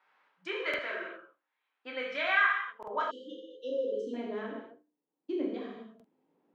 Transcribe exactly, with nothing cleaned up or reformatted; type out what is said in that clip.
dinde fello ina jeya ko waɗi ɓiɓɓe ɓe Sénégal ina jaha